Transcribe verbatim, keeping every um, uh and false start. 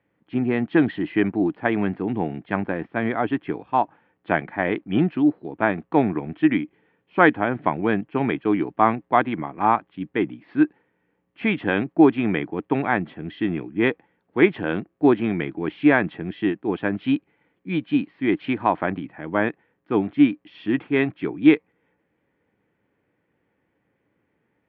今天正式宣布，蔡英文总统将在三月二十九号展开民主伙伴共荣之旅，率团访问中美洲友邦瓜地马拉及贝里斯，去程过境美国东岸城市纽约，回程过境美国西岸城市洛杉矶，预计四月七号返抵台湾，总计十天九夜。